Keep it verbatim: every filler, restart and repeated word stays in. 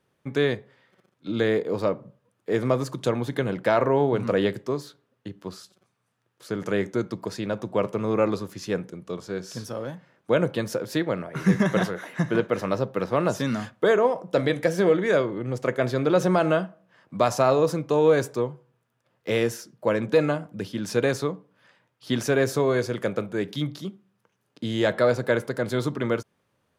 le, o sea, es más de escuchar música en el carro o en uh-huh. trayectos y pues, pues el trayecto de tu cocina a tu cuarto no dura lo suficiente, entonces... ¿Quién sabe? Bueno, quién sabe. Sí, bueno, hay de, perso- de personas a personas. Sí, no. Pero también casi se me olvida, nuestra canción de la semana, basados en todo esto, es Cuarentena de Gil Cerezo. Gil Cerezo es el cantante de Kinky y acaba de sacar esta canción, su primer